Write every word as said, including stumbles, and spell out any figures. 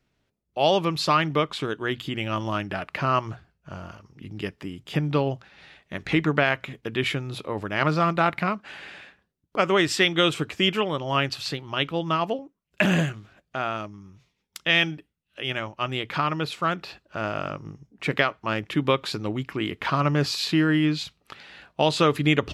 all of them signed books are at ray keating online dot com. Um, you can get the Kindle and paperback editions over at amazon dot com. By the way, the same goes for Cathedral, an Alliance of Saint Michael novel. um, and, you know, on the Economist front, um, check out my two books in the Weekly Economist series. Also, if you need a